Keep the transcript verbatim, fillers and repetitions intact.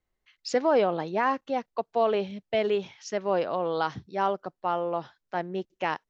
Se voi olla jääkiekkopeli, se voi olla jalkapallo tai mikä